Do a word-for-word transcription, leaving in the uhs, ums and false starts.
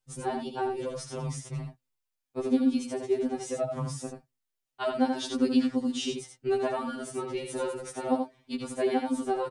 знаний о мироустройстве. В нем есть ответы на все вопросы. Однако, чтобы их получить, на Таро надо смотреть с разных сторон и постоянно задавать